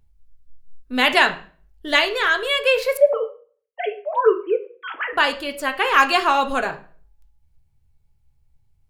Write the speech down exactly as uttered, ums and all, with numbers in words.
Madam, লাইনে আমি আগে এসেছি তো, তাই ওর উচিত আমার বাইকের চাকায় আগে হাওয়া ভরা।